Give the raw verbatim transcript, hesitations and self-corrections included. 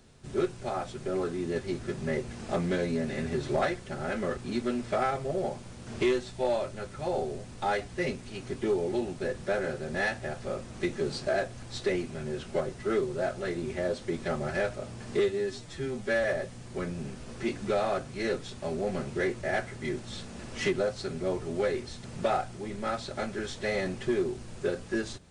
Good possibility that he could make a million in his lifetime, or even far more. As for Nicole, I think he could do a little bit better than that heifer, because that statement is quite true. That lady has become a heifer. It is too bad when God gives a woman great attributes, she lets them go to waste. But we must understand, too, that this